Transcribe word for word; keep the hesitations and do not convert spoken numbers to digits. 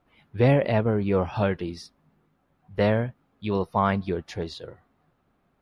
Wherever your heart is, there you will find your treasure.